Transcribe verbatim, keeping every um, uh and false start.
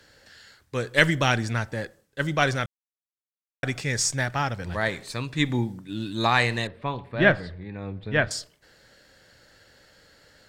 But everybody's not that. Everybody's not. Everybody can't snap out of it. Like right. That. Some people lie in that funk forever. Yes. You know what I'm saying? Yes.